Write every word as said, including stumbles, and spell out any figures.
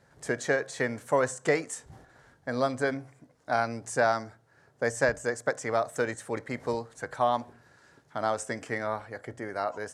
to a church in Forest Gate in London, and um, they said they're expecting about thirty to forty people to come. And I was thinking, oh, I could do without this.